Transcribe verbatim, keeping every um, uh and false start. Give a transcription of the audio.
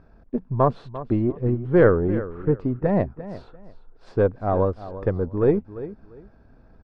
"It must be a very pretty dance," said Alice timidly.